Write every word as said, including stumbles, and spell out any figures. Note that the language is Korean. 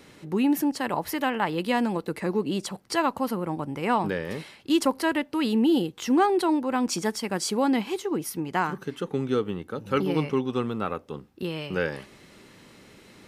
무임승차를 없애달라 얘기하는 것도 결국 이 적자가 커서 그런 건데요. 네. 이 적자를 또 이미 중앙정부랑 지자체가 지원을 해주고 있습니다. 그렇겠죠. 공기업이니까. 결국은 예. 돌고 돌면 나랏돈. 예. 네.